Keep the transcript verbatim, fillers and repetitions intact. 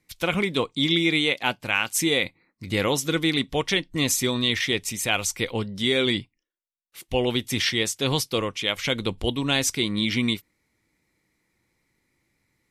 Vtrhli do Ilírie a Trácie, kde rozdrvili početne silnejšie cisárske oddiely. V polovici šiesteho storočia však do Podunajskej nížiny